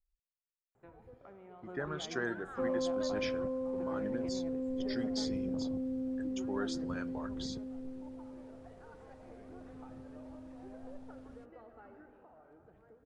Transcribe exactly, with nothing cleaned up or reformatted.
He demonstrated a predisposition for monuments, street scenes, and tourist landmarks.